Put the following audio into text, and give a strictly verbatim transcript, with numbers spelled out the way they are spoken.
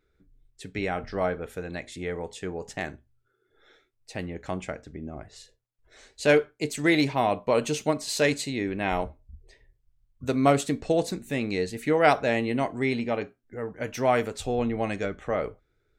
to be our driver for the next year or two or ten. ten-year contract would be nice. So it's really hard, but I just want to say to you now, the most important thing is if you're out there and you're not really got a, a, a drive at all and you want to go pro,